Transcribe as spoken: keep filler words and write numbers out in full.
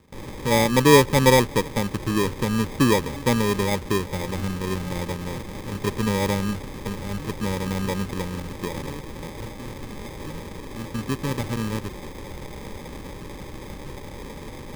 Eh, men det är generellt sett fram till tio år sedan ni ser det. Sen är det alltid så här, vad händer med den entreprenören, entreprenören om de inte längre investerar det. Det är det här